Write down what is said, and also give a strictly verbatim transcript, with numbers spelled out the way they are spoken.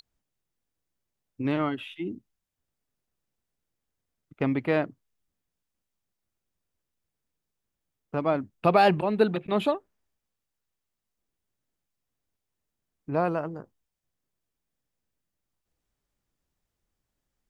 مية وعشرين. كان بكام؟ تبع تبع البندل ب اتناشر. لا لا لا.